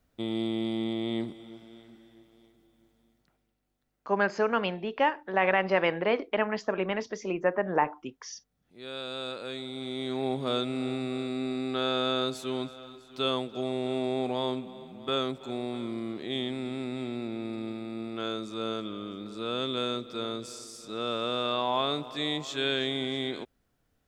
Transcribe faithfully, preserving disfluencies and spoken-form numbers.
Com el seu nom indica, la Granja Vendrell era un establiment especialitzat en làctics. يا أيها الناس اتقوا ربكم إن زلزلة الساعة شيء